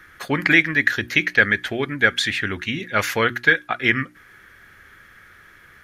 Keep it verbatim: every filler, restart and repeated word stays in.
Grundlegende Kritik der Methoden der Psychologie erfolgte im